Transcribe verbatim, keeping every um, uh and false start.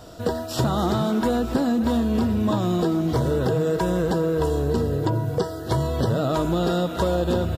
सांगत जन्मांतर राम पर